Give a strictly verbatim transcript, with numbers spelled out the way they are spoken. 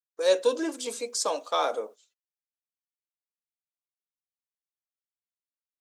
É todo livro de ficção, cara.